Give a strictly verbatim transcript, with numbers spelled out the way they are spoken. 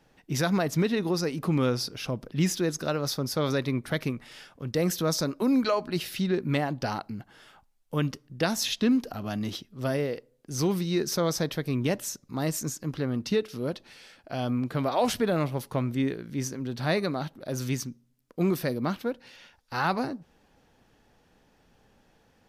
Ich sag mal, als mittelgroßer E-Commerce-Shop liest du jetzt gerade was von serverseitigem Tracking und denkst, du hast dann unglaublich viel mehr Daten. Und das stimmt aber nicht, weil so wie Server-Side-Tracking jetzt meistens implementiert wird, ähm, können wir auch später noch drauf kommen, wie, wie es im Detail gemacht, also wie es ungefähr gemacht wird. Aber